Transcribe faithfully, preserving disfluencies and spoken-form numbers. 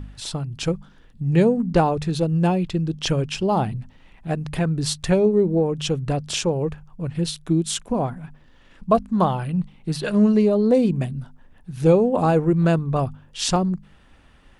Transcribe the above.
Sancho no doubt is a knight in the church line, and can bestow rewards of that sort on his good squire. But mine is only a layman, though I remember some